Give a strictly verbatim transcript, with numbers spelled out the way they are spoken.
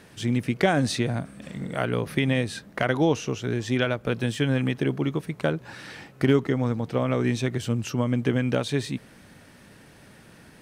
Significancia a los fines cargosos, es decir, a las pretensiones del Ministerio Público Fiscal, creo que hemos demostrado en la audiencia que son sumamente mendaces y